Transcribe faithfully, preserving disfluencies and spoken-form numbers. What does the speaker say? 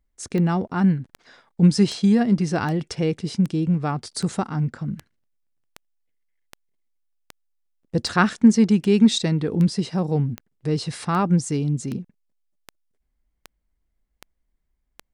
genau an, um sich hier in dieser alltäglichen Gegenwart zu verankern. Betrachten Sie die Gegenstände um sich herum. Welche Farben sehen Sie?